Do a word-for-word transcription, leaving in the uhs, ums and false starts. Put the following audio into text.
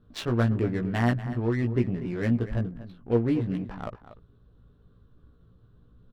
surrender your manhood or your dignity or independence or reasoning power.